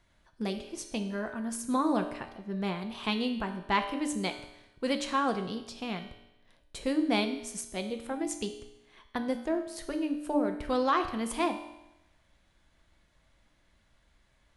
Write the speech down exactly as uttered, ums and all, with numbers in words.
laid his finger on a smaller cut of a man hanging by the back of his neck with a child in each hand, two men suspended from his feet, and the third swinging forward to alight on his head.